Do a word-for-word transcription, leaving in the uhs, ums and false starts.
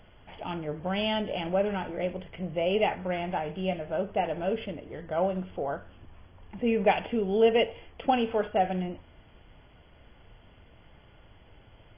on your brand and whether or not you're able to convey that brand idea and evoke that emotion that you're going for. So you've got to live it twenty-four seven and